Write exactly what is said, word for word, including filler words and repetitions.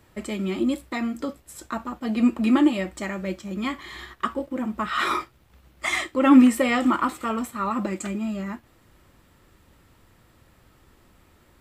bacanya. Ini stem tooth apa-apa gimana ya cara bacanya, aku kurang paham. Kurang bisa ya, maaf kalau salah bacanya ya.